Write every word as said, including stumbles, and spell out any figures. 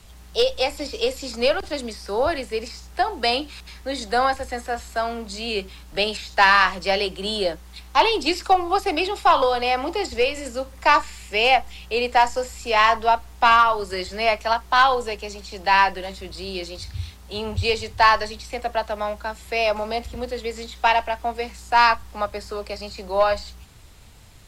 E esses, esses neurotransmissores, eles também nos dão essa sensação de bem-estar, de alegria. Além disso, como você mesmo falou, né, muitas vezes o café ele está associado a pausas, né, aquela pausa que a gente dá durante o dia, a gente, em um dia agitado, a gente senta para tomar um café, é um momento que muitas vezes a gente para para conversar com uma pessoa que a gente gosta.